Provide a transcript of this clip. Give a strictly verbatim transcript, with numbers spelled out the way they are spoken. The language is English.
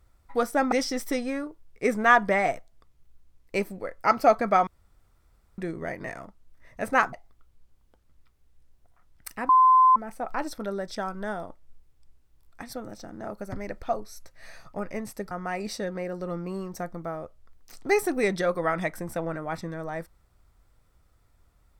what some dishes to you is not bad. If we're, I'm talking about do right now, that's not bad. I myself. I just want to let y'all know. I just want to let y'all know because I made a post on Instagram. Maisha made a little meme talking about basically a joke around hexing someone and watching their life